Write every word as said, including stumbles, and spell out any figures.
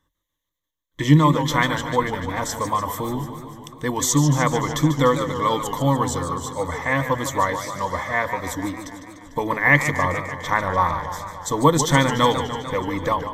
Did you know that China is hoarding a massive amount of food? They will soon have over two-thirds of the globe's corn reserves, over half of its rice, and over half of its wheat. But when asked about it, China lies. So what does China know that we don't?